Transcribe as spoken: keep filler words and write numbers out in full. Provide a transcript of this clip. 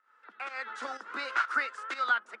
And two big crits still I take.